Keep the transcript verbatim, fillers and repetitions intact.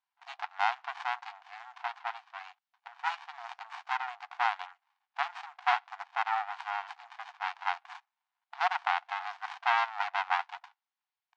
peaked at nine percent in June twenty twenty-three. Inflation has been steadily declining, thanks in part to the Federal Reserve's interest rate hikes. Another factor is the strong labor market.